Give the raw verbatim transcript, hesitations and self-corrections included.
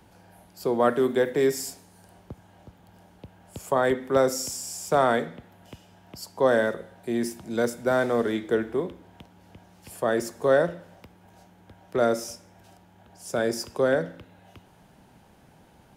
So what you get is five plus psi square is less than or equal to five square plus psi square